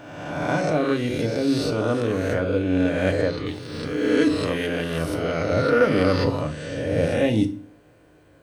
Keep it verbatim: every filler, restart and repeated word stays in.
Hát arra egyébként először nem nagyon kell belőle elkerülni. Remélem, hogy ennyit